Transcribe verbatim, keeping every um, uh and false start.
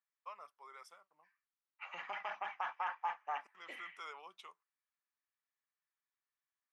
Donas podría ser, ¿no? De frente de bocho.